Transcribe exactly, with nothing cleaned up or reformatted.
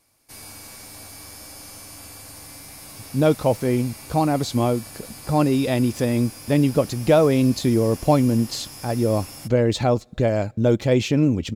No coffee, can't have a smoke, can't eat anything. Then you've got to go into your appointment at your various healthcare location, which